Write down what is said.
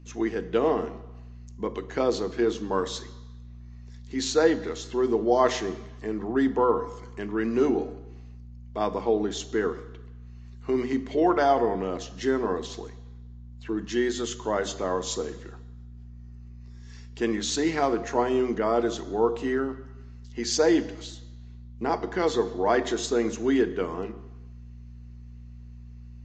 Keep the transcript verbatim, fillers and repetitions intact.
we had done, but because of his mercy. He saved us through the washing and rebirth and renewal by the Holy Spirit, whom he poured out on us generously through Jesus Christ our Savior. Can you see how the triune God is at work here? He saved us, not because of righteous things we had done,